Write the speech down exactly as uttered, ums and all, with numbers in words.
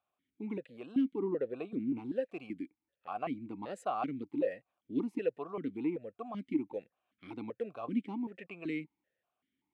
உங்களுக்கு எல்லா பொருளோட விலையும் நல்லா தெரியுது. ஆனா இந்த மாச ஆரம்பத்துல ஒரு சில பொருளோட விலையை மட்டும் மாத்தி இருக்கோம். அதை மட்டும் கவனிக்காம விட்டுட்டீங்களே.